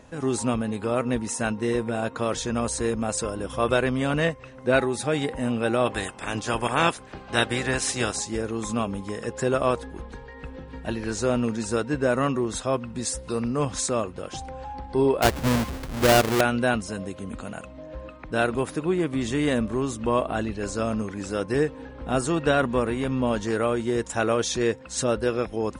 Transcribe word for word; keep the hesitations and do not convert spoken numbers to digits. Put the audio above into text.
روزنامه‌نگار، نویسنده و کارشناس مسائل خاورمیانه، در روزهای انقلاب پنجاه و هفت دبیر سیاسی روزنامه اطلاعات بود. علیرضا نوری‌زاده در آن روزها بیست و نه سال داشت. او اکنون در لندن زندگی می‌کند. در گفتگوی ویژه امروز با علیرضا نوری‌زاده از او درباره ماجرای تلاش صادق قطب